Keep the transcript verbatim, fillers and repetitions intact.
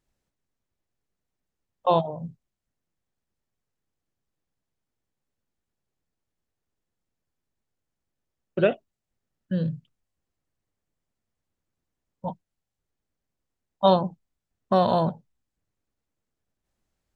어, 그래? 응. 어, 어, 어, 어.